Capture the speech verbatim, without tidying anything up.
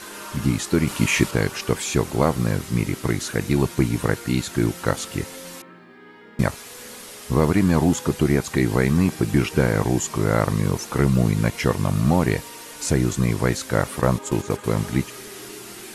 где историки считают, что все главное в мире происходило по европейской указке. Во время русско-турецкой войны, побеждая русскую армию в Крыму и на Черном море, союзные войска французов и англичан